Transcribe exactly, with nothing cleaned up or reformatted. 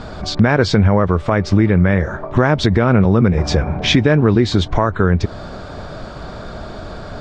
Madison however fights Liedenmayer, grabs a gun and eliminates him. She then releases Parker into